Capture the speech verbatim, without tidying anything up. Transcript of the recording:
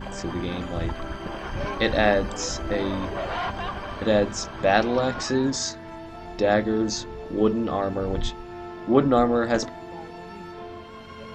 to the game. Like, it adds a, it adds battle axes, daggers, wooden armor, which wooden armor has